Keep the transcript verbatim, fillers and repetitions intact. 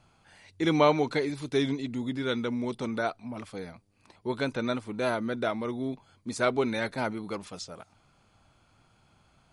ilma mo ka ifu taydun idugidiran dan moton da malfayan wakan tanan fuda medda amargu misabon ne ya kan habib gar fassara